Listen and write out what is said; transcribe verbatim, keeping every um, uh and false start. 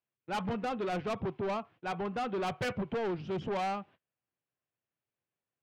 l'abondance de la joie pour toi, l'abondance de la paix pour toi ce soir.